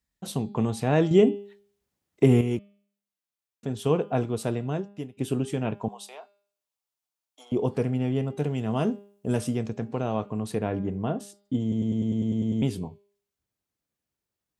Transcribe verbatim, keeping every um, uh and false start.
razón conoce a alguien, eh, defensor, algo sale mal, tiene que solucionar como sea, y o termine bien o termina mal, en la siguiente temporada va a conocer a alguien más y mismo.